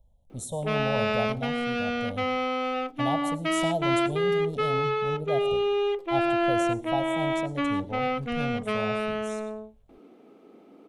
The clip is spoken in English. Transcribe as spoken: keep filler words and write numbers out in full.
We saw no more of Daddy Matthew that day. An absolute silence reigned in the inn when we left it, after placing five francs on the table in payment for our feast.